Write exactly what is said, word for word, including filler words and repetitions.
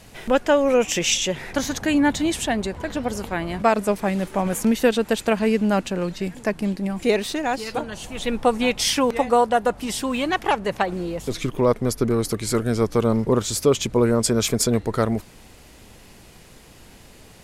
Bo to uroczyście. Troszeczkę inaczej niż wszędzie, także bardzo fajnie. Bardzo fajny pomysł. Myślę, że też trochę jednoczy ludzi w takim dniu. Pierwszy raz na świeżym powietrzu, pogoda dopisuje, naprawdę fajnie jest. Od kilku lat miasto Białystok jest organizatorem uroczystości polegającej na święceniu pokarmów.